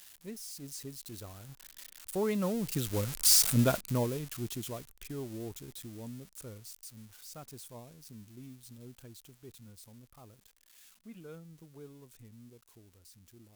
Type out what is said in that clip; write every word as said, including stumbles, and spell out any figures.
This is his desire, for in all his works, and that knowledge which is like pure water to one that thirsts, and satisfies, and leaves no taste of bitterness on the palate, we learn the will of him that called us into life.